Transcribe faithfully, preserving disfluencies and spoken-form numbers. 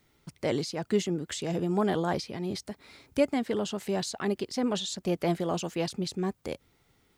periaatteellisia kysymyksiä, hyvin monenlaisia niistä. Tieteen filosofiassa, ainakin semmoisessa tieteen filosofiassa, missä mä te-